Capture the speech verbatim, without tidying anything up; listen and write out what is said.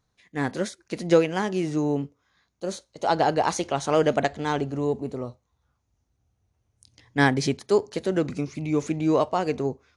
Nah terus kita join lagi Zoom. Terus itu agak-agak asik lah, soalnya udah pada kenal di grup gitu loh. Nah di situ tuh kita udah bikin video-video apa gitu,